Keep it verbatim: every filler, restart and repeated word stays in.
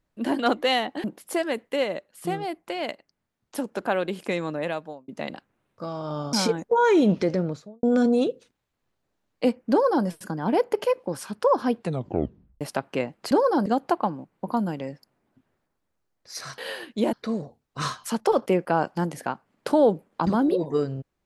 なので、せめて、せうん。めて、ちょっとカロリー低いものを選ぼうみたいな。か、白はい。ワインってでもそんなに。え、どうなんですかね。あれって結構砂糖入ってなかったでしたっけ？どうなんだったかも。わかんないです。砂いや、糖。あ、砂糖っていうか、何ですか糖、甘み糖分。